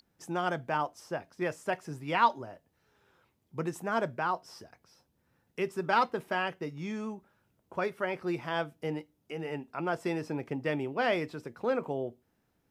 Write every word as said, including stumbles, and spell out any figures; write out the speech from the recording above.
It's not about sex. Yes, sex is the outlet, but it's not about sex. It's about the fact that you, quite frankly, have, an, in an, I'm not saying this in a condemning way, it's just a clinical